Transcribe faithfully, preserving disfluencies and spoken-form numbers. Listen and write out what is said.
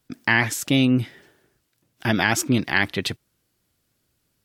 asking, I'm asking an actor to